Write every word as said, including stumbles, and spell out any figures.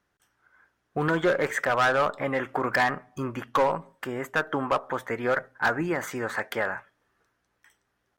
Un hoyo excavado en el kurgán indicó que esta tumba posterior había sido saqueada.